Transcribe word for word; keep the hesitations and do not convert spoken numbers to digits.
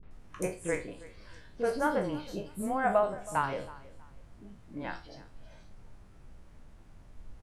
It's tricky. So it's not a niche, it's more about the style. Yeah.